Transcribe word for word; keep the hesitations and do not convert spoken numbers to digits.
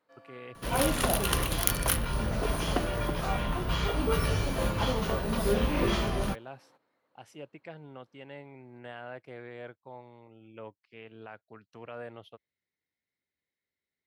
Porque novelas asiáticas no tienen nada que ver con lo que la cultura de nosotros